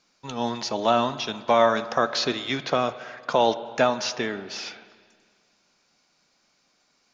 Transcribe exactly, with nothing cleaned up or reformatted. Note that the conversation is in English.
owns a lounge and bar in Park City, Utah called Downstairs.